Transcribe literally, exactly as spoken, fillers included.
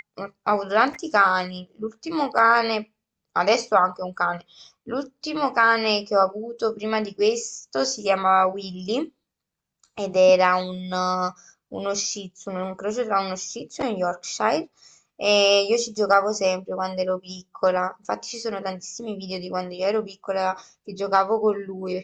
Ha avuto tanti cani. L'ultimo cane, adesso ha anche un cane. L'ultimo cane che ho avuto prima di questo si chiamava Willy ed era un, uh, uno Shih Tzu, un incrocio tra uno Shih Tzu e un Yorkshire. E io ci giocavo sempre quando ero piccola. Infatti ci sono tantissimi video di quando io ero piccola che giocavo con lui